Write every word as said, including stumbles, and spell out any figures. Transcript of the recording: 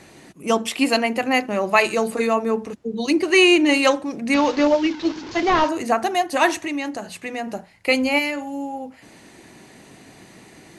Ele pesquisa na internet, não é? Ele vai, ele foi ao meu perfil do LinkedIn, e ele com- deu, deu ali tudo detalhado. Exatamente. Olha, experimenta, experimenta. Quem é o